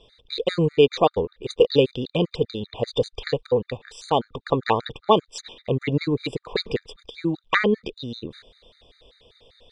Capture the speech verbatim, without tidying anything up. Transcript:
The only trouble is that Lady Enterdean has just telephoned her son to come down at once and renew his acquaintance with you and Eve.